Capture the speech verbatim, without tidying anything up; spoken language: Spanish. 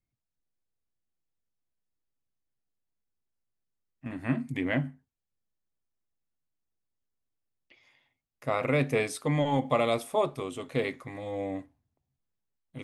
Ujú, dime. Carrete, ¿es como para las fotos? Ok, como...